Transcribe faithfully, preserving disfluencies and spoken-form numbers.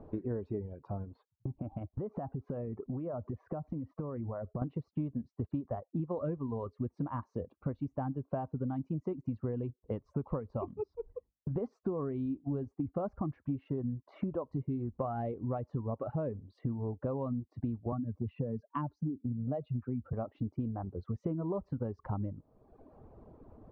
irritating at times. This episode, we are discussing a story where a bunch of students defeat their evil overlords with some acid. Pretty standard fare for the nineteen sixties, really. It's the Crotons. This story was the first contribution to Doctor Who by writer Robert Holmes, who will go on to be one of the show's absolutely legendary production team members. We're seeing a lot of those come in.